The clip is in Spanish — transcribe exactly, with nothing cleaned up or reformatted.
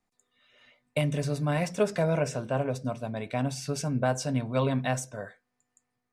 Entre sus maestros cabe resaltar a los norteamericanos Susan Batson y William Esper.